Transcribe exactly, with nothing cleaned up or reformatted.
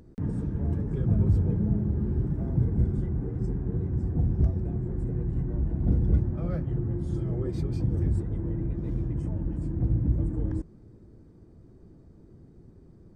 休息一点。